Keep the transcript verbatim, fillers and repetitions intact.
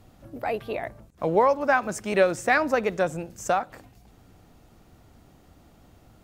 right here. A world without mosquitoes sounds like it doesn't suck.